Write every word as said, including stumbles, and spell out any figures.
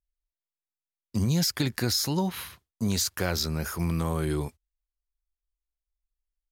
Несколько слов, не сказанных мною.